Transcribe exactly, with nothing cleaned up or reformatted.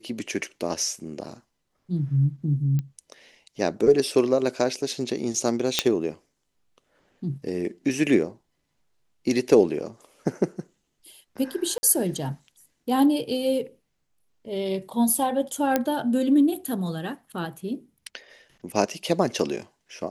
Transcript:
bir çocuktu aslında. Hı hı, hı hı, Ya böyle sorularla karşılaşınca insan biraz şey oluyor. hı. Ee, üzülüyor, irite oluyor. Peki bir şey söyleyeceğim. Yani e, e, konservatuvarda bölümü ne tam olarak Fatih'in? Fatih keman çalıyor şu